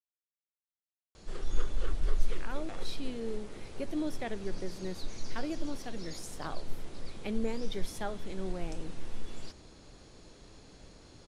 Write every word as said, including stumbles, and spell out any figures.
How to get the most out of your business, how to get the most out of yourself, and manage yourself in a way